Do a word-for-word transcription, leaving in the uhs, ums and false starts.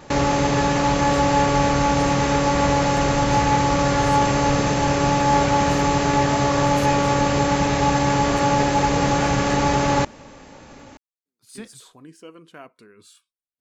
It's twenty-seven chapters.